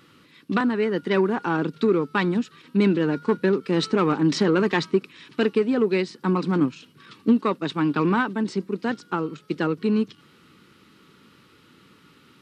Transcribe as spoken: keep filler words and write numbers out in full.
Van haver de treure a Arturo Paños, membre de Coppel, que es troba en cel·la de càstig, perquè dialogués amb els menors. Un cop es van calmar, van ser portats a l'Hospital Clínic